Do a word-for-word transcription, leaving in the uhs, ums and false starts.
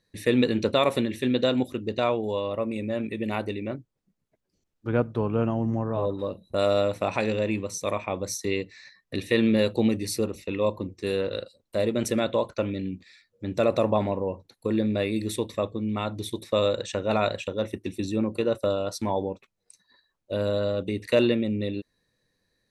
الفيلم انت تعرف ان الفيلم ده المخرج بتاعه رامي امام ابن عادل امام. بجد والله انا اول مره اه اعرف. والله ف- فحاجه غريبه الصراحه، بس الفيلم كوميدي صرف، اللي هو كنت تقريبا سمعته اكتر من من ثلاث اربع مرات. كل ما يجي صدفه اكون معدي صدفه شغال ع- شغال في التلفزيون وكده فاسمعه برضه. آه بيتكلم ان